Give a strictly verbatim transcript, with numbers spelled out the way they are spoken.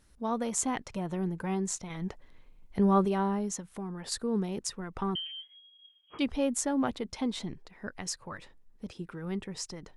While they sat together in the grandstand, and while the eyes of former schoolmates were upon them, she paid so much attention to her escort that he grew interested.